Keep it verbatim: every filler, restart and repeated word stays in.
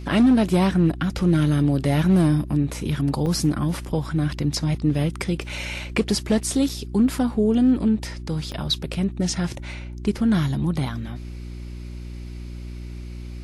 hundert Jahren atonaler Moderne und ihrem großen Aufbruch nach dem Zweiten Weltkrieg gibt es plötzlich unverhohlen und durchaus bekenntnishaft die tonale Moderne.